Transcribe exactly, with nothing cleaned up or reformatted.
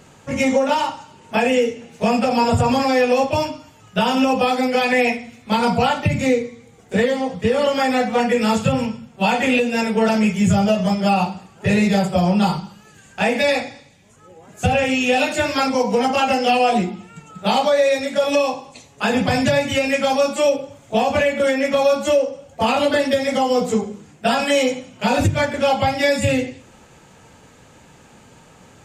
కూడా మరి కొంత మన సమన్వయ లోపం, దానిలో భాగంగానే మన పార్టీకి తీవ్రమైనటువంటి నష్టం వాటిల్లిందని కూడా మీకు ఈ సందర్భంగా తెలియజేస్తా ఉన్నా. అయితే సరే, ఈ ఎలక్షన్ మనకు గుణపాఠం కావాలి. రాబోయే ఎన్నికల్లో అది పంచాయతీ ఎన్నిక అవ్వచ్చు, కోఆపరేటివ్ ఎన్నిక అవ్వచ్చు, పార్లమెంట్ ఎన్నిక అవ్వచ్చు, దాన్ని కలిసికట్టుగా పనిచేసి